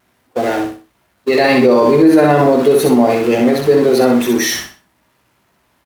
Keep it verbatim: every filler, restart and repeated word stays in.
کنم، یه رنگ آبی بزنم و دو تا ماهی قرمز بندازم توش.